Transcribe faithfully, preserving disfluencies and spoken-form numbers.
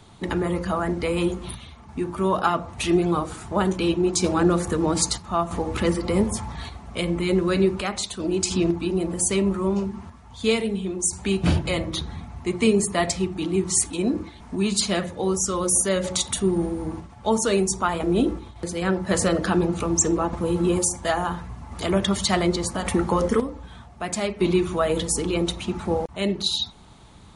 in America one day. You grow up dreaming of one day meeting one of the most powerful presidents. And then when you get to meet him, being in the same room, hearing him speak and the things that he believes in, which have also served to also inspire me. As a young person coming from Zimbabwe, yes, there are a lot of challenges that we go through, but I believe we're resilient people. And